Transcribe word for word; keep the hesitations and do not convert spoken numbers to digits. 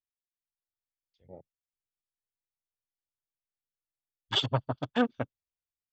제가